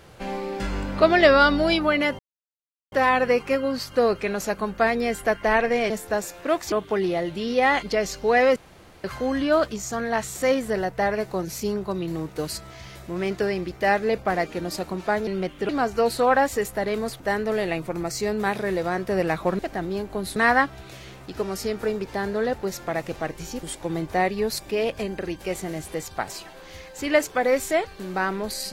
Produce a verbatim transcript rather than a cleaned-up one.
¿Cómo le va? Muy buena tarde, qué gusto que nos acompañe esta tarde en estas próximas Poli al día. Ya es jueves de julio y son las seis de la tarde con cinco minutos. Momento de invitarle para que nos acompañe en las próximas dos horas. Estaremos dándole la información más relevante de la jornada, también con su nada. Y como siempre invitándole pues para que participe sus comentarios que enriquecen este espacio. Si les parece, vamos